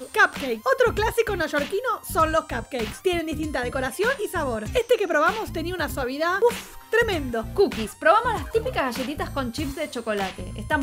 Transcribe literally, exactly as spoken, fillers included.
Cupcake. Otro clásico neoyorquino son los cupcakes. Tienen distinta decoración y sabor. Este que probamos tenía una suavidad, uff, tremendo. Cookies. Probamos las típicas galletitas con chips de chocolate. Están